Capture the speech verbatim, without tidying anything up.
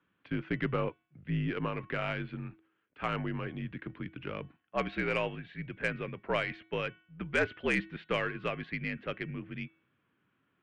to think about the amount of guys and time we might need to complete the job. Obviously, that obviously depends on the price, but the best place to start is obviously Nantucket Moving